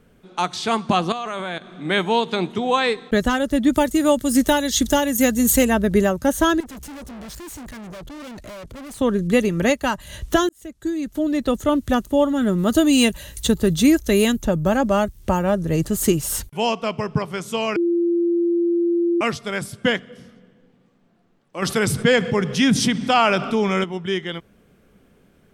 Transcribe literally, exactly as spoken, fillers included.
Akşam pazareve me votën tuaj. Kryetarët e dy partive opozitare shqiptare Ziadin Sela dhe Bilal Kasami, të cilët mbështesin kandidaturën e profesorit Blerim Mreka, thanë se ky i fundit ofron platformën më të mirë që të gjithë të jenë të barabartë para drejtësisë. Vota për profesor është respekt. Është respekt për gjithë shqiptarët tu në Republikën